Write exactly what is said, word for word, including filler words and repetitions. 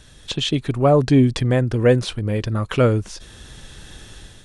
so she could well do to mend the rents we made in our clothes.